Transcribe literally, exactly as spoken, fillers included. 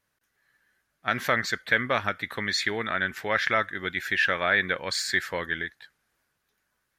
Anfang September hat die Kommission einen Vorschlag über die Fischerei in der Ostsee vorgelegt.